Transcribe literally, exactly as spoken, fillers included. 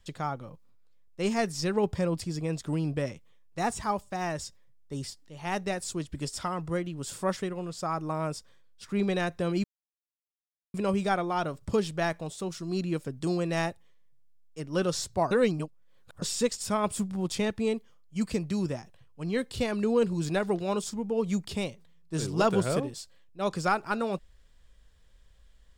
Chicago. They had zero penalties against Green Bay. That's how fast they they had that switch, because Tom Brady was frustrated on the sidelines, screaming at them. Even, even though he got a lot of pushback on social media for doing that, it lit a spark. A six-time Super Bowl champion, you can do that. When you're Cam Newton, who's never won a Super Bowl, you can't. There's Wait, levels the to this. No, because I, I know